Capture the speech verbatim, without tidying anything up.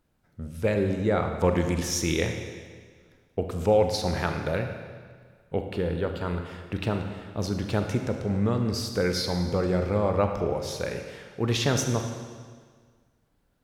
välja vad du vill se och vad som händer. Och jag kan, du, kan, alltså du kan titta på mönster som börjar röra på sig. Och det känns